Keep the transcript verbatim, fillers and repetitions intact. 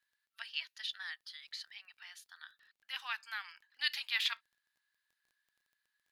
Vad heter sån här tyg som hänger på hästarna? Det har ett namn. Nu tänker jag...